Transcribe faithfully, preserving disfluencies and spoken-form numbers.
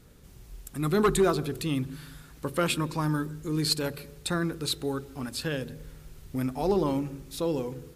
In November two thousand fifteen, professional climber Uli Steck turned the sport on its head when all alone, solo,